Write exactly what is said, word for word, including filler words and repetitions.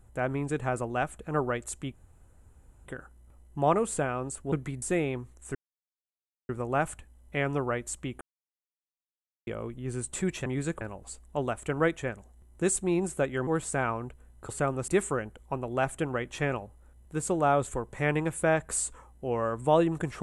That means it has a left and a right speaker. Mono sounds will be the same through the left and the right speaker. Audio uses two music channels, a left and right channel. This means that your sound will sound less different on the left and right channel. This allows for panning effects or volume control